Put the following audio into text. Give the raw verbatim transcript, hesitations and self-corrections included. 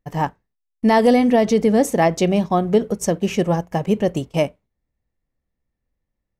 था। नागालैंड राज्य दिवस राज्य में हॉर्नबिल उत्सव की शुरुआत का भी प्रतीक है।